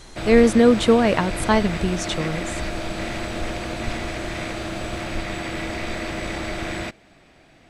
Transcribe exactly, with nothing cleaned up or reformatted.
There is no joy outside of these joys.